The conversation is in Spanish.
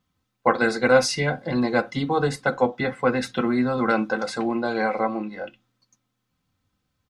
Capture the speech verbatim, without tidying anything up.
Por desgracia, el negativo de esta copia fue destruido durante la Segunda Guerra Mundial.